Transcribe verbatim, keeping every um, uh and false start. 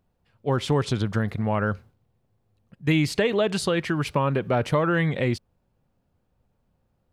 or sources of drinking water. The state legislature responded by chartering a